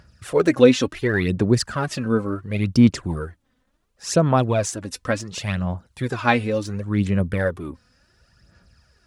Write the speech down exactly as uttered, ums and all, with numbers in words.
Before the glacial period, the Wisconsin River made a detour, some mile west of its present channel, through the high hills in the region of Baraboo.